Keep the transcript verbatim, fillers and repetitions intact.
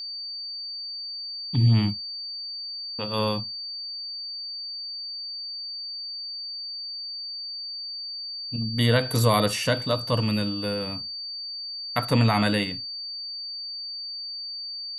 مهم. اه. بيركزوا على الشكل اكتر من ال اكتر من العملية.